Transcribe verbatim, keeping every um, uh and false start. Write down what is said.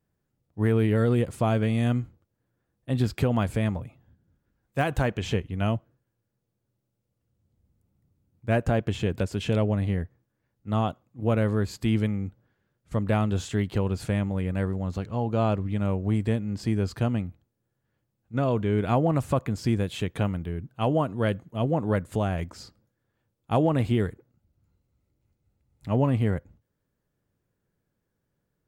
really early at five a.m. and just kill my family. That type of shit, you know? That type of shit. That's the shit I want to hear. Not whatever Steven from down the street killed his family and everyone's like, oh God, you know, we didn't see this coming. No, dude, I want to fucking see that shit coming, dude. I want red, I want red flags. I want to hear it. I want to hear it.